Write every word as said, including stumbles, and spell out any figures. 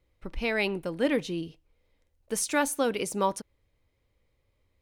preparing the liturgy, the stress load is multiplied.